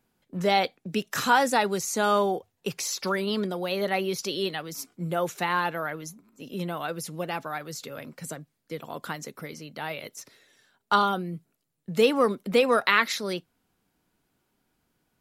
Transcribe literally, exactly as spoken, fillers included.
that because I was so extreme in the way that I used to eat, and I was no fat, or I was, you know, I was whatever I was doing, because I did all kinds of crazy diets. Um, they were, they were actually